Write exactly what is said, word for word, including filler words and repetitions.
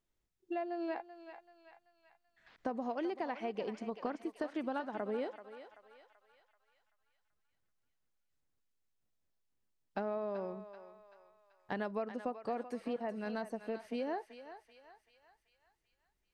لا لا لا. طب هقولك على حاجة، انت فكرتي تسافري بلد عربية؟ اه، انا برضو فكرت فيها ان انا اسافر فيها.